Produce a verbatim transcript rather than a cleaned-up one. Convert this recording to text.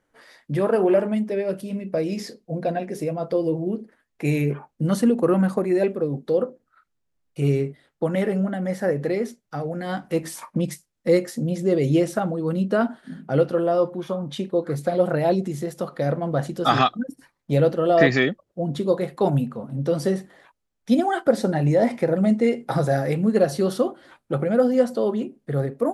Yo regularmente veo aquí en mi país un canal que se llama Todo Good, que no se le ocurrió mejor idea al productor que poner en una mesa de tres a una ex mix, ex Miss de belleza muy bonita, al otro lado puso a un chico que está en los realities estos que arman vasitos y Ajá, demás, y al otro sí, lado sí. un chico que es cómico. Entonces, tienen unas personalidades que realmente, o sea, es muy gracioso. Los primeros días todo bien, pero de pronto